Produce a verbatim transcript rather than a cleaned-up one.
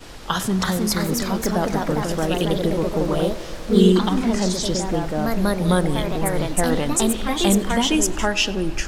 Oftentimes, when we talk about the birthright in a biblical way, we oftentimes just think of money, money or inheritance, and that is partially true.